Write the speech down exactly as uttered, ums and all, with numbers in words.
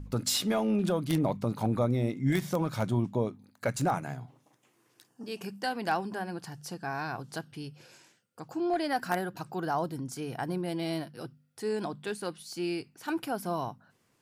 어떤 치명적인 어떤 건강에 유해성을 가져올 것 같지는 않아요. 근데 객담이 나온다는 것 자체가 어차피 그러니까 콧물이나 가래로 밖으로 나오든지 아니면은 여튼 어쩔 수 없이 삼켜서